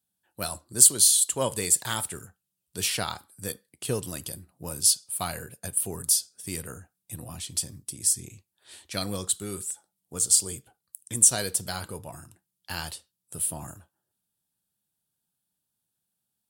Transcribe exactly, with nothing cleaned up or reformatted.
Well, this was twelve days after the shot that killed Lincoln was fired at Ford's Theater in Washington, D C John Wilkes Booth was asleep inside a tobacco barn at the farm.